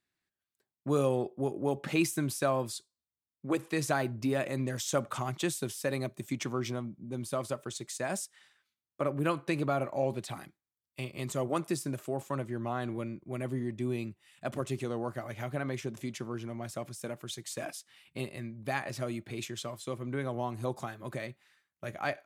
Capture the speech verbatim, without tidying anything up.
will, will, will pace themselves with this idea in their subconscious of setting up the future version of themselves up for success, but we don't think about it all the time. And, and so I want this in the forefront of your mind when, whenever you're doing a particular workout, like how can I make sure the future version of myself is set up for success? And, and that is how you pace yourself. So if I'm doing a long hill climb, okay, like I,